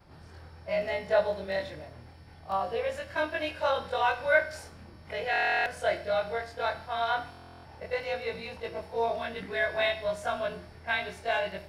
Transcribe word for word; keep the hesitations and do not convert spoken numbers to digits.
and then double the measurement. Uh, there is a company called Dogworks. They have a site, dogworks dot com. If any of you have used it before, wondered where it went, well, someone kind of started to